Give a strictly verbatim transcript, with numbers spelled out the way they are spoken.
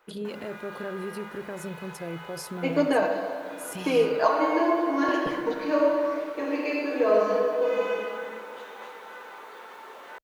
E a procurar o vídeo por acaso encontrei, posso mandar-te? Encontraste? Sim. Sim, olha, então mostra, porque eu, eu fiquei curiosa.